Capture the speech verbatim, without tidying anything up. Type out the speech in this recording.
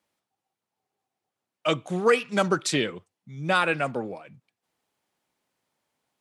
a great number two, not a number one.